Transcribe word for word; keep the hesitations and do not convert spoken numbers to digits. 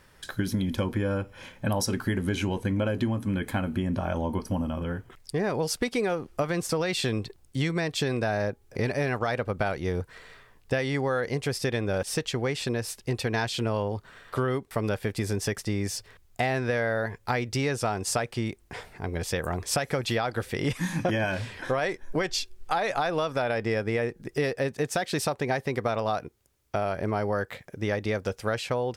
Cruising Utopia, and also to create a visual thing, but I do want them to kind of be in dialogue with one another. Yeah, well, speaking of, of installation, you mentioned that in, in a write-up about you, that you were interested in the Situationist International group from the fifties and sixties and their ideas on psyche, I'm going to say it wrong, psychogeography. Yeah. Right? Which I, I love that idea. The it, It's actually something I think about a lot uh, in my work, the idea of the threshold.